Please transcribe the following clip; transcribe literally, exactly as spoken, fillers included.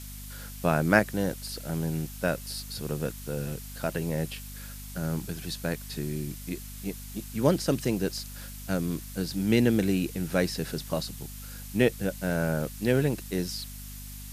via magnets. I mean, that's sort of at the cutting edge um, with respect to, you, you, you want something that's um, as minimally invasive as possible. Ne uh, Neuralink is